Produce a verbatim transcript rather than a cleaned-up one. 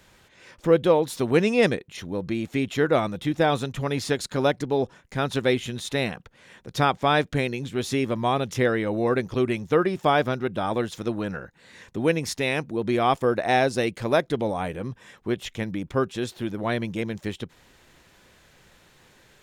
For adults, the winning image will be featured on the two thousand twenty-six collectible conservation stamp. The top five paintings receive a monetary award, including three thousand five hundred dollars for the winner. The winning stamp will be offered as a collectible item, which can be purchased through the Wyoming Game and Fish Department.